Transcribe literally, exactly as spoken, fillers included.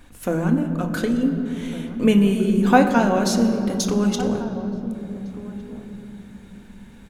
fyrrerne og krigen, men i høj grad også den store historie.